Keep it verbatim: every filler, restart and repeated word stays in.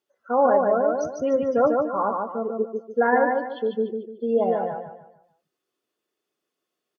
However, still so far from its flight through the, the air.